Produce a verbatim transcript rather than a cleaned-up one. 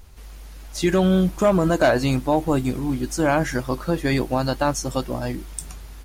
其中专门的改进包括引入与自然史和科学有关的单词和短语。